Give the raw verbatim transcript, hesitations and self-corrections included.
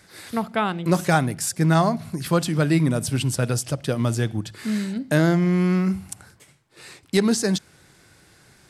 Noch gar nichts. Noch gar nichts, genau. Ich wollte überlegen in der Zwischenzeit, das klappt ja immer sehr gut. Mhm. Ähm, ihr müsst entscheiden.